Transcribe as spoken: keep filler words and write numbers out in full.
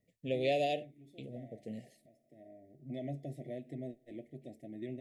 le voy a dar una oportunidad. Nada más para cerrar el tema del Oxford, hasta me dieron